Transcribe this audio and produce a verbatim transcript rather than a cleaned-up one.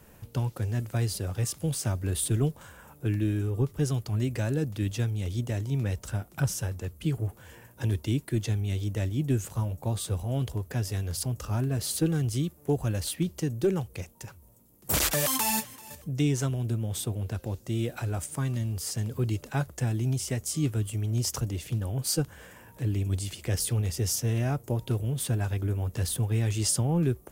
tant qu'un advisor responsable selon le représentant légal de Jamia Yidali, maître Assad Pirou. A noter que Jamia Yidali devra encore se rendre aux casernes centrales ce lundi pour la suite de l'enquête. Des amendements seront apportés à la Finance and Audit Act à l'initiative du ministre des Finances. Les modifications nécessaires porteront sur la réglementation réagissant le